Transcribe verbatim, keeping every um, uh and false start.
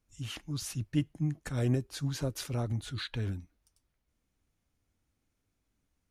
Ich muss Sie bitten, keine Zusatzfragen zu stellen.